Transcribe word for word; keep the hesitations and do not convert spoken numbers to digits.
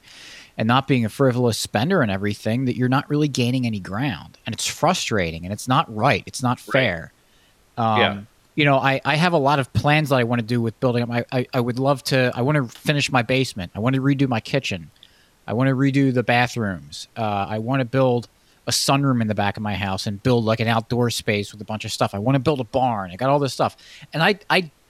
and not being a frivolous spender and everything, that you're not really gaining any ground. And it's frustrating, and it's not right. It's not fair. Right. Um, yeah. You know, I, I have a lot of plans that I want to do with building up. I, I, I would love to, I want to finish my basement. I want to redo my kitchen. I want to redo the bathrooms. Uh, I want to build a sunroom in the back of my house and build like an outdoor space with a bunch of stuff. I want to build a barn. I got all this stuff. And I, I